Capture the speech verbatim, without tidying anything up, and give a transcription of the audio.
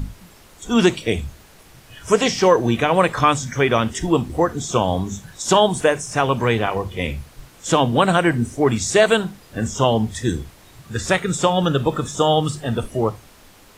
to the King. For this short week, I want to concentrate on two important psalms, psalms that celebrate our King. Psalm one forty-seven and Psalm two. The second psalm in the book of Psalms and the fourth